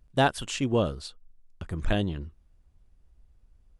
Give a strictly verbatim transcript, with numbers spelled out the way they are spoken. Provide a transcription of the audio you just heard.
That's what she was, a companion.